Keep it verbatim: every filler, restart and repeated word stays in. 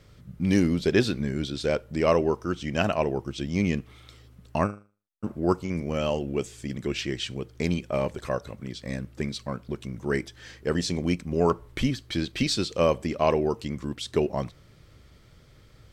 news that isn't news is that the auto workers, United Auto Workers, the union, aren't working well with the negotiation with any of the car companies, and things aren't looking great. Every single week, more piece, pieces of the auto working groups go on